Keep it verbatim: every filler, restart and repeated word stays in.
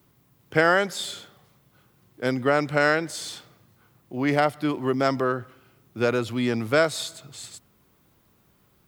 Parents and grandparents, we have to remember that as we invest